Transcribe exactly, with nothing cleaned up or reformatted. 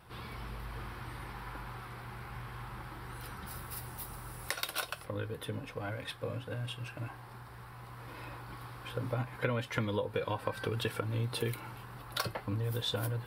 Probably a bit too much wire exposed there, so I'm just going to push that back. I can always trim a little bit off afterwards if I need to on the other side of